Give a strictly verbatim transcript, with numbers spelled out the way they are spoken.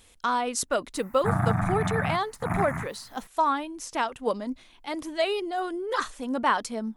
I spoke to both the porter and the portress, a fine, stout woman, and they know nothing about him.